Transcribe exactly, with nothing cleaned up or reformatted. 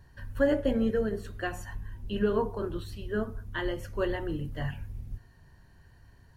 Fue detenido en su casa y luego conducido a la escuela militar.